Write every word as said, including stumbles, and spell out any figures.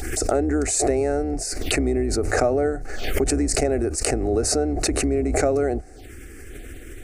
understands communities of color, which of these candidates can listen to community color, and